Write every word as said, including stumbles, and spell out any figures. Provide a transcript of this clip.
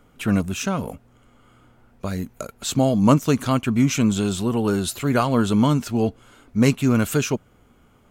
turn of the show. By uh, small monthly contributions as little as three dollars a month will make you an official